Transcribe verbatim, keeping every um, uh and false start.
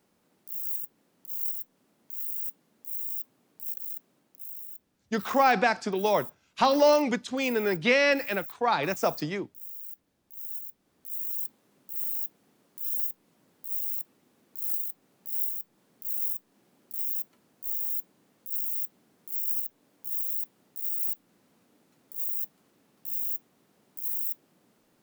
You cry back to the Lord. How long between an again and a cry? That's up to you.